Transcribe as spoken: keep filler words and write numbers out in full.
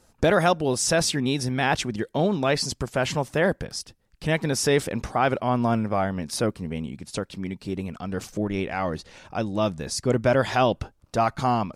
BetterHelp will assess your needs and match you with your own licensed professional therapist. Connect in a safe and private online environment. It's so convenient. You can start communicating in under forty-eight hours. I love this. Go to better help dot com